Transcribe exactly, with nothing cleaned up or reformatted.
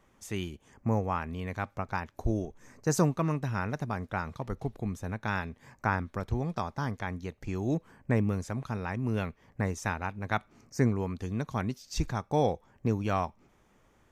สี่เมื่อวานนี้นะครับประกาศคู่จะส่งกำลังทหารรัฐบาลกลางเข้าไปควบคุมสถานการณ์การประท้วงต่อต้านการเหยียดผิวในเมืองสำคัญหลายเมืองในสหรัฐนะครับซึ่งรวมถึงนครชิคาโกนิวยอร์ก